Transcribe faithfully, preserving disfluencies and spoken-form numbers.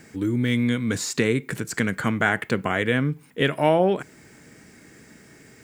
looming mistake that's going to come back to bite him. It all